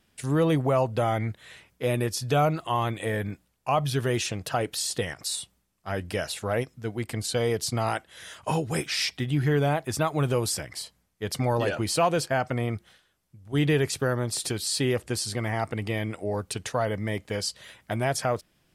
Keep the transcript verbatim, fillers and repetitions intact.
It's really well done, and it's done on an observation-type stance, I guess, right? That we can say it's not, oh, wait, shh, did you hear that? It's not one of those things. It's more like yeah. we saw this happening. We did experiments to see if this is going to happen again or to try to make this, and that's how